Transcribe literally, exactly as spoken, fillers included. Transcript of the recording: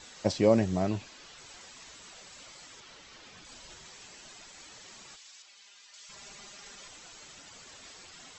Vacaciones, mano.